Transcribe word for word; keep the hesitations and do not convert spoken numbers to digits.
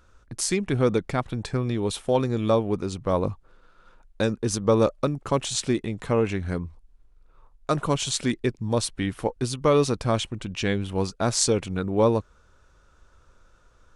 It seemed to her that Captain Tilney was falling in love with Isabella, and Isabella unconsciously encouraging him. Unconsciously it must be, for Isabella's attachment to James was as certain and well